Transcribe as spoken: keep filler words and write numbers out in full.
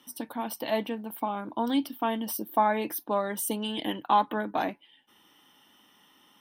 across the edge of the farm, only to find a safari explorer singing an opera by